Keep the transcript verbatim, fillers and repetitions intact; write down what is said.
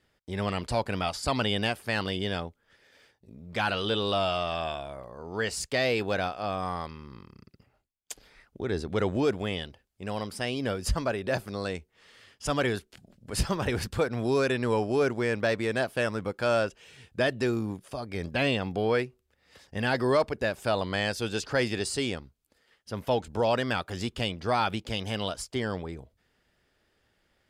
You know what I'm talking about? Somebody in that family, you know, got a little uh, risque with a, um, what is it, with a woodwind. You know what I'm saying? You know, somebody definitely, somebody was, somebody was putting wood into a woodwind, baby, in that family, because that dude, fucking damn, boy. And I grew up with that fella, man, so it's just crazy to see him. Some folks brought him out because he can't drive. He can't handle that steering wheel.